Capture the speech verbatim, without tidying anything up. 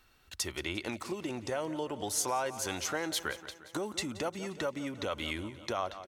activity, including downloadable slides and transcript, go to w w w dot